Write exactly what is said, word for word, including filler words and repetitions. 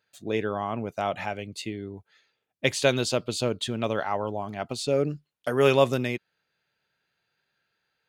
later on without having to extend this episode to another hour long episode. I really love the Nate